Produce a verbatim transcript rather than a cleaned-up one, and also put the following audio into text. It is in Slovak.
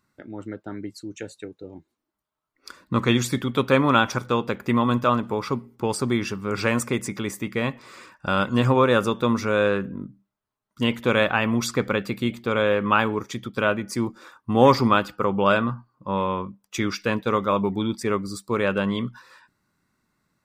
môžeme tam byť súčasťou toho. No keď už si túto tému načrtol, tak ty momentálne pôsobíš v ženskej cyklistike, nehovoriac o tom, že niektoré aj mužské preteky, ktoré majú určitú tradíciu, môžu mať problém, či už tento rok alebo budúci rok s usporiadaním.